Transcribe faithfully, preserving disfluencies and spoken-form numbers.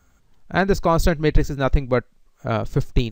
and this constant matrix is nothing but uh, fifteen.